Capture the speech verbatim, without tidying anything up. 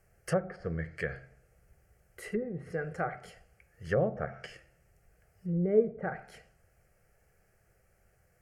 Tack så mycket. Tusen tack. Ja tack. Nej tack.